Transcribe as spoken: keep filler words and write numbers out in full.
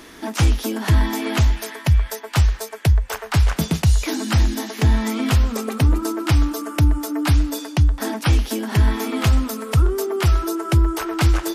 I'll take you higher. Come on, my flyer. I'll take you higher.